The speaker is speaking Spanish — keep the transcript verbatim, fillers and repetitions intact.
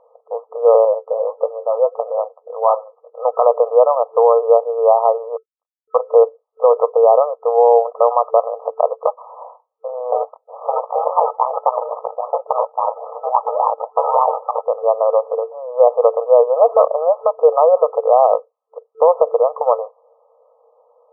este, que, que mi novia también, igual, nunca la atendieron, estuvo días y días ahí porque lo atropellaron y tuvo un trauma craneoencefálico. Tenía neurocirugía, se lo tendría, y en eso, en eso que nadie lo quería, todos se querían como ni